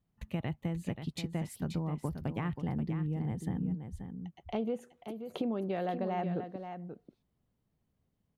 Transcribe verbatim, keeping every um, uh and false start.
keretezze kicsit ezt a dolgot, vagy átlendüljön ezen. Egyrészt, egyrészt kimondja legalább, legalább